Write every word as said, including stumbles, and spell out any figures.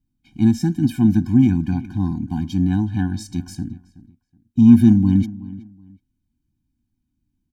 In a sentence from the grio dot com by Janelle Harris Dixon, even when